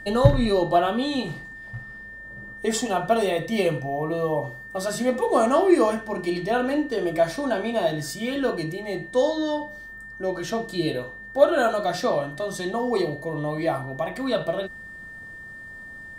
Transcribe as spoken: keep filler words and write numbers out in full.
novio para mí es una pérdida de tiempo, boludo. O sea, si me pongo de novio es porque literalmente me cayó una mina del cielo que tiene todo lo que yo quiero. Por ahora no cayó, entonces no voy a buscar un noviazgo. ¿Para qué voy a perder?